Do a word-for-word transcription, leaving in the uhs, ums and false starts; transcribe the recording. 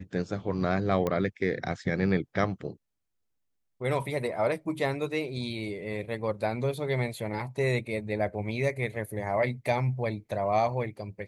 extensas jornadas laborales que hacían en el campo. Bueno, fíjate, ahora escuchándote y eh, recordando eso que mencionaste de que de la comida que reflejaba el campo, el trabajo, el campesino.